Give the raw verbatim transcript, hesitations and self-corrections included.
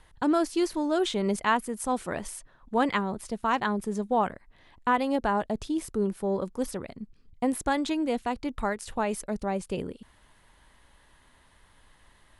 A most useful lotion is acid sulfurous, one ounce to five ounces of water, adding about a teaspoonful of glycerin, and sponging the affected parts twice or thrice daily.